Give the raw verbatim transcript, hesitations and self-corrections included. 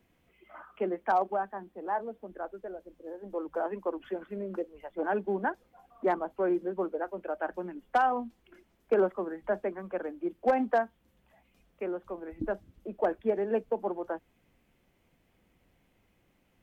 que el Estado pueda cancelar los contratos de las empresas involucradas en corrupción sin indemnización alguna y además prohibirles volver a contratar con el Estado, que los congresistas tengan que rendir cuentas, que los congresistas y cualquier electo por votación